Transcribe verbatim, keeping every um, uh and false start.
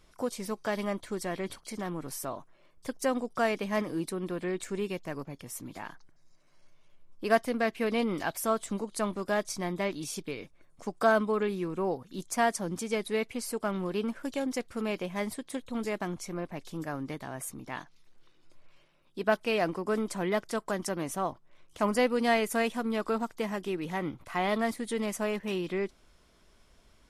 쉽고 지속가능한 투자를 촉진함으로써 특정 국가에 대한 의존도를 줄이겠다고 밝혔습니다. 이 같은 발표는 앞서 중국 정부가 지난달 이십일 국가안보를 이유로 이 차 전지제조의 필수 광물인 흑연 제품에 대한 수출 통제 방침을 밝힌 가운데 나왔습니다. 이 밖에 양국은 전략적 관점에서 경제 분야에서의 협력을 확대하기 위한 다양한 수준에서의 회의를